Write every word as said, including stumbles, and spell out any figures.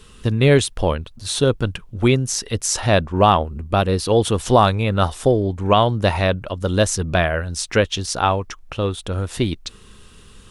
the nearest point, the serpent winds its head round, but is also flung in a fold round the head of the lesser bear and stretches out close to her feet.